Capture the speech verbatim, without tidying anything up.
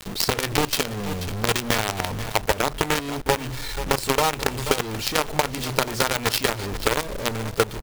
se reducem mărimea aparatului, vom măsura într-un fel și acum digitalizarea ne și ajută, pentru